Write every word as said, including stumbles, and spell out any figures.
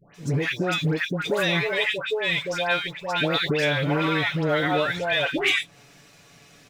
Hit the, hit the thing. Hit the thing so now we can find out. Okay, really, right, right.